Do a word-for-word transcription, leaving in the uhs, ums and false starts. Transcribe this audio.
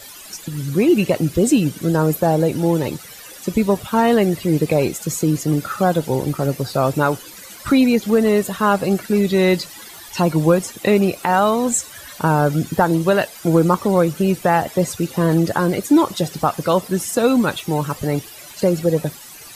really getting busy when I was there late morning. So people piling through the gates to see some incredible, incredible stars. Now, previous winners have included Tiger Woods, Ernie Els, um, Danny Willett, Rory McIlroy. He's there this weekend. And it's not just about the golf. There's so much more happening. Today's a bit of a